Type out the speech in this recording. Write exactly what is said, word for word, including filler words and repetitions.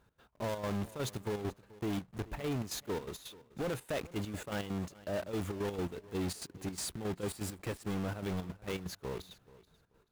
on, first of all, the, the pain scores. What effect did you find uh, overall that these these small doses of ketamine were having on the pain scores?